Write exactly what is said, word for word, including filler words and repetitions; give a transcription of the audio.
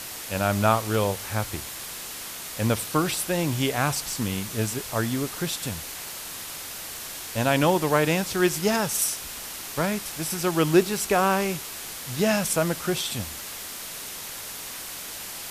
and I'm not real happy. And the first thing he asks me is, are you a Christian? And I know the right answer is yes, right? This is a religious guy. Yes, I'm a Christian.